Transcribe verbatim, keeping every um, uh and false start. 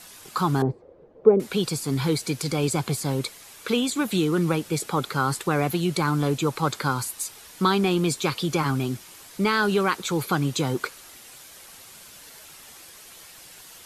Commerce. Brent Peterson hosted today's episode. Please review and rate this podcast wherever you download your podcasts. My name is Jackie Downing. Now your actual funny joke.